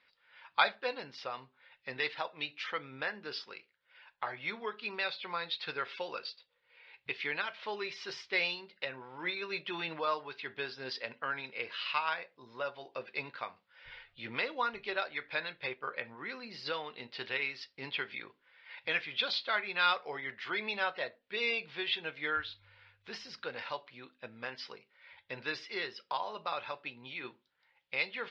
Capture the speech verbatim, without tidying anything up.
I've been in some, and they've helped me tremendously. Are you working masterminds to their fullest? If you're not fully sustained and really doing well with your business and earning a high level of income, you may want to get out your pen and paper and really zone in today's interview. And if you're just starting out or you're dreaming out that big vision of yours, this is going to help you immensely. And this is all about helping you and your